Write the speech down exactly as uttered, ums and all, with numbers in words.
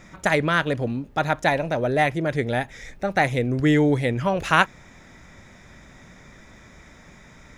ใจมากเลยผมประทับใจตั้งแต่วันแรกที่มาถึงแล้วตั้งแต่เห็นวิวเห็นห้องพัก